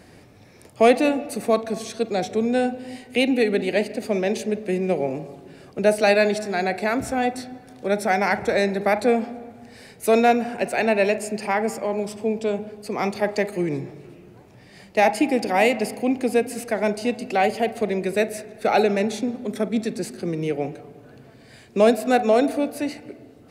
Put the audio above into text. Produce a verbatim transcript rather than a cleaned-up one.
Heute, zu fortgeschrittener Stunde, reden wir über die Rechte von Menschen mit Behinderung. Und das leider nicht in einer Kernzeit oder zu einer aktuellen Debatte, sondern als einer der letzten Tagesordnungspunkte zum Antrag der Grünen. Der Artikel drei des Grundgesetzes garantiert die Gleichheit vor dem Gesetz für alle Menschen und verbietet Diskriminierung. neunzehnhundertneunundvierzig